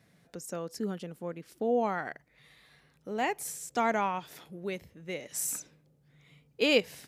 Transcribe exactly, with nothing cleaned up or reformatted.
Episode two hundred forty-four. Let's start off with this. If